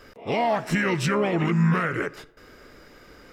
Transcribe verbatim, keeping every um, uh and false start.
I killed your only medic!